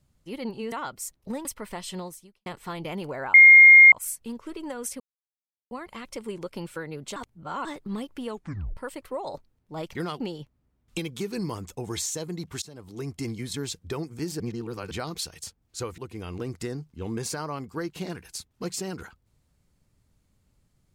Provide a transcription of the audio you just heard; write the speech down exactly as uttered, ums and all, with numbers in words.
You didn't use jobs. Link's professionals you can't find anywhere else, including those who weren't actively looking for a new job, but might be open. Perfect role. Like You're not me. In a given month, over seventy percent of LinkedIn users don't visit other job sites. So if you're looking on LinkedIn, you'll miss out on great candidates like Sandra.